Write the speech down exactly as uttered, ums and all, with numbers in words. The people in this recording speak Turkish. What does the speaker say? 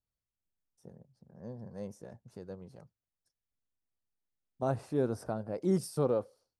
Neyse bir şey demeyeceğim. Başlıyoruz kanka. İlk soru.